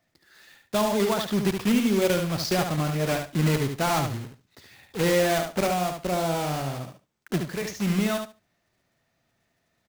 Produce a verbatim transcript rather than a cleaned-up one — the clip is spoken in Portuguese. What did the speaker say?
Então, eu acho que o declínio era, de uma certa maneira, inevitável é, para o crescimento